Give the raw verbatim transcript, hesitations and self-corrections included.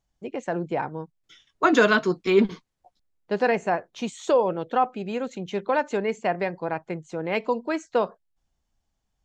che salutiamo. Buongiorno a tutti. Dottoressa, ci sono troppi virus in circolazione e serve ancora attenzione. È con questo